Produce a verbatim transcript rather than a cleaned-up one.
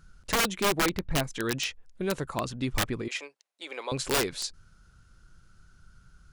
Tillage gave way to pasturage, another cause of depopulation, even among slaves.